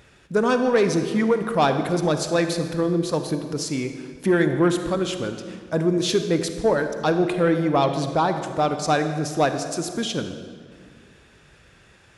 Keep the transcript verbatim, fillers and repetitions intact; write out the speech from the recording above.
Then I will raise a hue and cry because my slaves have thrown themselves into the sea, fearing worse punishment, and when the ship makes port, I will carry you out as baggage without exciting the slightest suspicion.